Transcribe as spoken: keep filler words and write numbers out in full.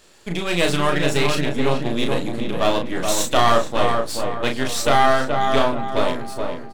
you're doing as an organization if you don't believe that you can develop your star players, like your star young players.